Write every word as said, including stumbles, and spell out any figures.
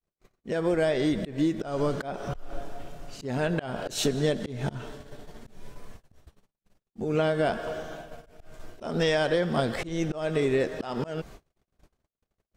Yabura eat the Vita Waka Shihanda Shimyatiha Mulaga Taneare Maki Dwani Taman